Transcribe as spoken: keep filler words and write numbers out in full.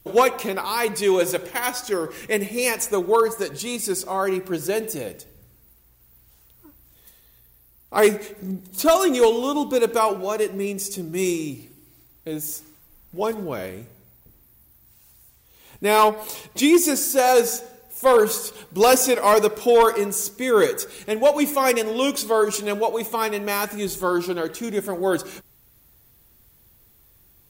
What can I do as a pastor enhance the words that Jesus already presented? I'm telling you a little bit about what it means to me is one way. Now, Jesus says first, blessed are the poor in spirit. And what we find in Luke's version and what we find in Matthew's version are two different words.